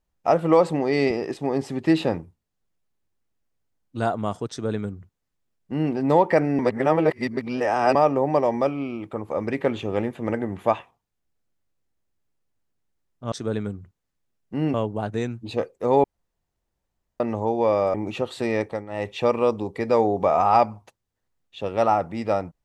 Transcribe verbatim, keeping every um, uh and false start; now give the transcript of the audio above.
عارف اللي هو اسمه ايه؟ اسمه انسبيتيشن. لا، ما اخدش بالي منه. امم ان هو كان بيعمل لك الجماعه اللي هم العمال اللي كانوا في امريكا اللي شغالين في مناجم الفحم. ما اخدش بالي منه. امم اه، وبعدين؟ مش هو ان هو شخص كان هيتشرد وكده وبقى عبد، شغال عبيد عند